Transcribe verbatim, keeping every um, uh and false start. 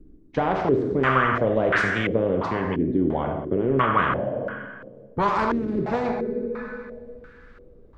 Josh was clamoring for likes and he volunteered me to do one, but I don't know when. Well, I mean, I think